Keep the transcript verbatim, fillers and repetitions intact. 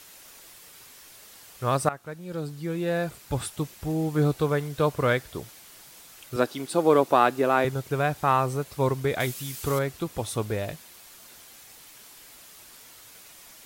No a základní rozdíl je v postupu vyhotovení toho projektu. Zatímco Vodopád dělá jednotlivé fáze tvorby í té projektu po sobě,